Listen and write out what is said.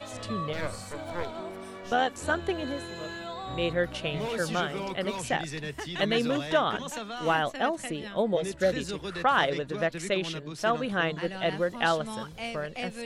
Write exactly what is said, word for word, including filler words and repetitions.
It's too narrow for three. But something in his look made her change her mind and accept, and they moved on, while Elsie, almost ready to cry with vexation, fell behind with Edward Allison for an escort.